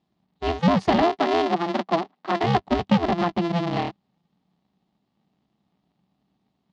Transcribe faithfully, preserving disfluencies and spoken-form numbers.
இவ்ளோ செலவு பண்ணி இங்க வந்திருக்கோம். கடல்ல குளிக்க விட மாட்டேங்கிறீங்களே.